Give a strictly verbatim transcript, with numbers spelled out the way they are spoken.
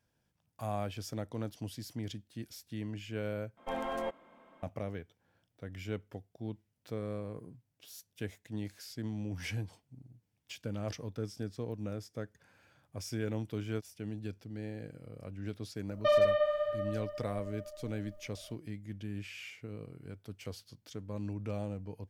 a že se nakonec musí smířit tí, s tím, že napravit. Takže pokud z těch knih si může čtenář otec něco odnést, tak asi jenom to, že s těmi dětmi, ať už je to syn nebo dcera, by měl trávit co nejvíc času, i když je to často třeba nuda nebo